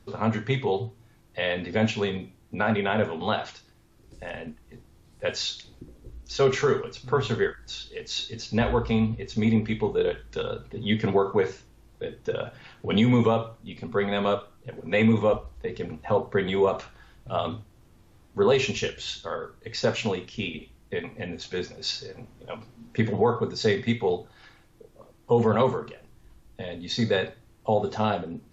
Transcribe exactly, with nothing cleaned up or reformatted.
one hundred people, and eventually ninety-nine of them left. And it, that's so true. It's perseverance. It's it's networking. It's meeting people that it, uh, that you can work with. That uh, when you move up, you can bring them up, and when they move up, they can help bring you up. Um, relationships are exceptionally key in, in this business, and you know, people work with the same people over and over again, and you see that all the time. And